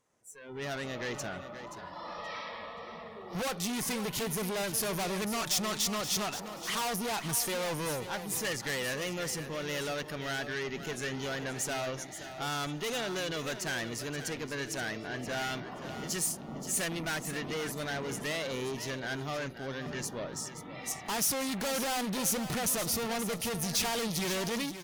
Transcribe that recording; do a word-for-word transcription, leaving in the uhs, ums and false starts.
So we're having a great time. What do you think the kids have learned so far? They've notch, notch, notch, notch. How's the atmosphere overall? Atmosphere is great. I think most importantly, a lot of camaraderie. The kids are enjoying themselves. Um, they're going to learn over time. It's going to take a bit of time. And um, it just sent me back to the days when I was their age and, and how important this was. I saw you go down and do some press-ups for one of the kids. He challenged you there, did he?